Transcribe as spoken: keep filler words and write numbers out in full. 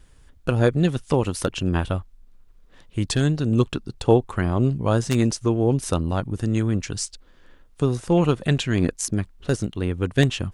but I have never thought of such a matter." He turned and looked at the tall crown rising into the warm sunlight with a new interest, for the thought of entering it smacked pleasantly of adventure.